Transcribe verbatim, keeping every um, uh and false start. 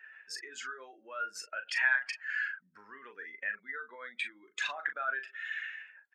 Israel was attacked brutally, and we are going to talk about it